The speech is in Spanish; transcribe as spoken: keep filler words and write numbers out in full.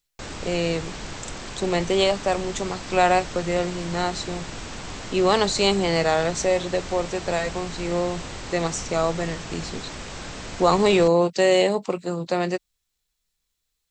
eh, su mente llega a estar mucho más clara después de ir al gimnasio. Y bueno, sí, en general hacer deporte trae consigo demasiados beneficios. Juanjo, yo te dejo porque justamente